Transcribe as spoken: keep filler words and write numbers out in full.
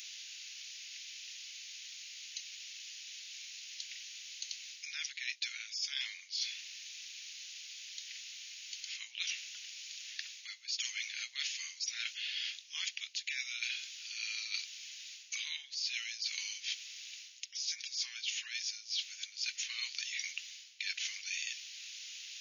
Navigate to our sounds folder where we're storing our W A V files. Now, I've put together uh, a whole series of synthesized phrases within a zip file that you can get from the